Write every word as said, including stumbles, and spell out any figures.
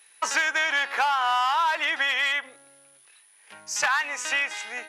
Kalbim sensizlik